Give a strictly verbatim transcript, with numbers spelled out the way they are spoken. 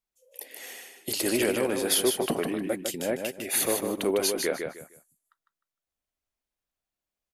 Il dirige alors les assauts contre l'île Mackinac et Fort Nautauwassega.